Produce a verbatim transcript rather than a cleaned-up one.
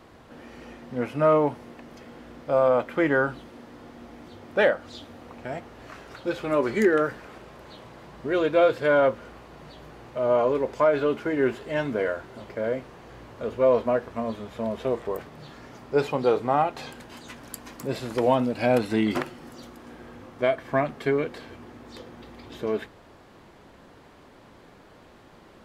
There's no uh, tweeter there. Okay, this one over here really does have uh, little piezo tweeters in there. Okay, as well as microphones and so on and so forth. This one does not. This is the one that has the that front to it, so it's